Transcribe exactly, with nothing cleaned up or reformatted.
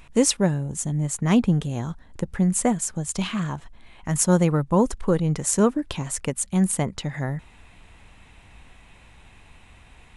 This rose and this nightingale the princess was to have, and so they were both put into silver caskets and sent to her.